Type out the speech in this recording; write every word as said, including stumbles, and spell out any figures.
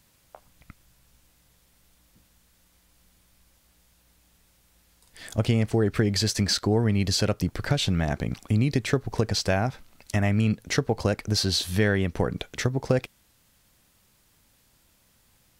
Okay, and for a pre-existing score, we need to set up the percussion mapping. You need to triple click a staff, and I mean triple click. This is very important. Triple click